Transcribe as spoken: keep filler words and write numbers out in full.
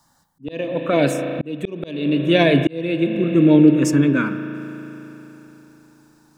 Jeere Okas nde Diourbel ene jeeya e jeereji ɓurɗi mawnude e Sénégal.